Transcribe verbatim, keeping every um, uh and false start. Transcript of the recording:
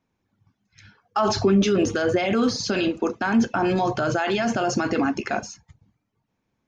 Els conjunts de zeros són importants en moltes àrees de les matemàtiques.